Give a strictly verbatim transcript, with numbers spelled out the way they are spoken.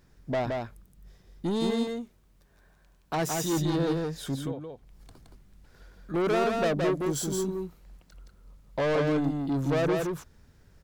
Bah i asie sulo lorang babu kusu oi ivoire